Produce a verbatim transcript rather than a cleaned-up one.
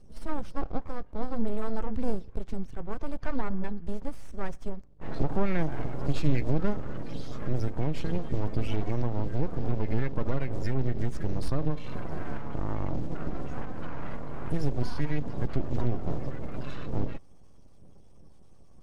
Все ушло около полумиллиона рублей, причем сработали командно, бизнес с властью. Буквально в течение года мы закончили, вот уже до Нового года, грубо говоря, подарок сделали детскому саду а, и запустили эту группу. Вот.